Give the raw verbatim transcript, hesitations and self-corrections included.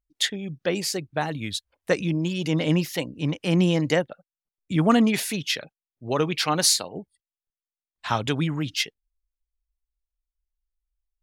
two basic values that you need in anything, in any endeavor. You want a new feature. What are we trying to solve? How do we reach it?